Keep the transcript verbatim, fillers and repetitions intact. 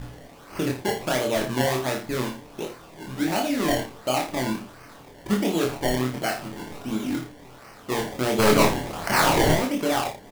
to the flip side of like more interference. Do you have any like thoughts on people who are cloning that can see you? So it's cool they don't. I want to get out.